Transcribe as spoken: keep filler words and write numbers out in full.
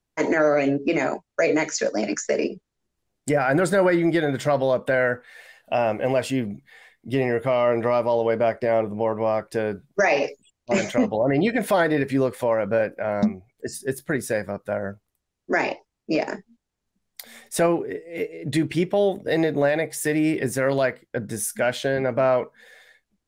Ventnor and, you know, right next to Atlantic City. Yeah. And there's no way you can get into trouble up there um, unless you get in your car and drive all the way back down to the boardwalk to right. find trouble. I mean, you can find it if you look for it, but um, it's, it's pretty safe up there. Right. Yeah. So do people in Atlantic City, is there like a discussion about